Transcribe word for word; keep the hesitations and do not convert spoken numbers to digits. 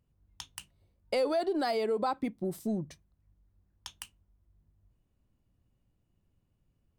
Ewedu na Yoruba people food.